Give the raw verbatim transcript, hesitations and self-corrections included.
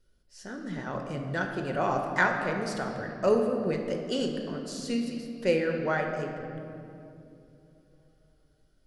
Somehow, in knocking it off, out came the stopper, and over went the ink on Susie's fair white apron.